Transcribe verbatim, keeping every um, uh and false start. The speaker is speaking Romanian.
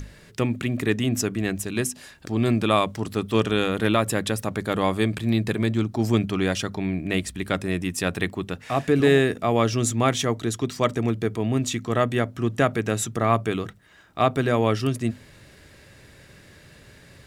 Dăm prin credință, bineînțeles, punând la purtător relația aceasta pe care o avem prin intermediul cuvântului, așa cum ne-a explicat în ediția trecută. Apele au ajuns mari și au crescut foarte mult pe pământ și corabia plutea pe deasupra apelor. Apele au ajuns din